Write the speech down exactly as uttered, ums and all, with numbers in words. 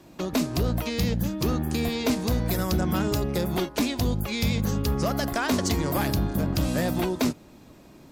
Vuki, vuki, vuki, não dá maluco, é vuki, vuki. Solta a caixa, tiguinho, vai. É vuki.